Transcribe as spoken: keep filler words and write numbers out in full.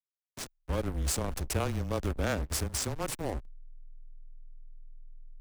buttery soft Italian leather bags, and so much more.